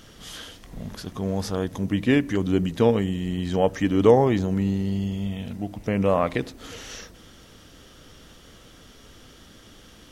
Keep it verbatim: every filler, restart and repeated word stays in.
Donc ça commence à être compliqué. Puis au deux habitants, ils ont appuyé dedans, ils ont mis beaucoup de pain dans la raquette.